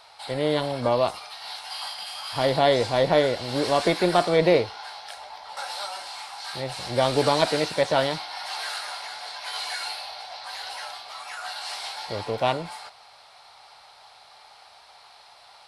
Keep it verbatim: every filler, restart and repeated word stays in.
Ini yang bawa. Hai hai hai hai Wapiti empat W D. Ini ganggu banget ini spesialnya. Tuh, tuh kan.